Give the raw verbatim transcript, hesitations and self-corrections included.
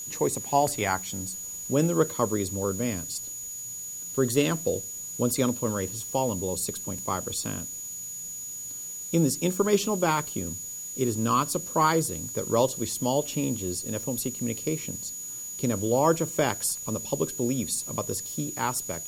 choice of policy actions when the recovery is more advanced. For example, once the unemployment rate has fallen below six point five percent. In this informational vacuum, it is not surprising that relatively small changes in F O M C communications can have large effects on the public's beliefs about this key aspect